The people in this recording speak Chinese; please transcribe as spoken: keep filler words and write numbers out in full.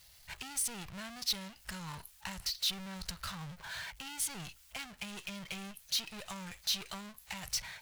easy manager go at gmail dot com easy m a n a g e r g o at